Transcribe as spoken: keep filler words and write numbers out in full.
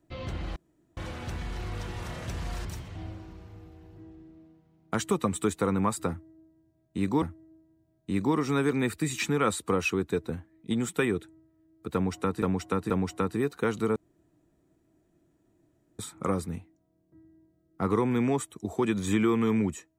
А что там с той стороны моста? Егор? Егор уже, наверное, в тысячный раз спрашивает это и не устает, потому что, потому что, потому что ответ каждый раз разный. Огромный мост уходит в зеленую муть,